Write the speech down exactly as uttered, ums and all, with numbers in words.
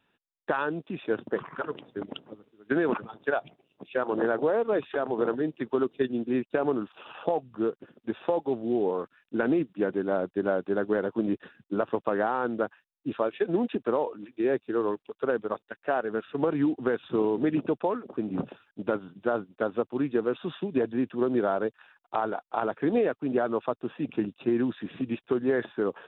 tanti si aspettano, mi sembra ragionevole, ma anche là siamo nella guerra e siamo veramente quello che gli inglesi chiamano il fog, the fog of war, la nebbia della, della, della guerra, quindi la propaganda, i falsi annunci, però l'idea è che loro potrebbero attaccare verso Mariu, verso Melitopol, quindi da, da, da Zaporizia verso sud e addirittura mirare alla, alla Crimea, quindi hanno fatto sì che, che i russi si distogliessero